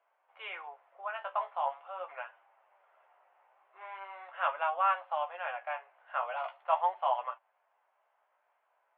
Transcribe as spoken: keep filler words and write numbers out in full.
จิ๋วกูว่าน่าจะต้องซ้อมเพิ่มนะอืมหาเวลาว่างซ้อมให้หน่อยละกันหาเวลาจองห้องซ้อมอ่ะ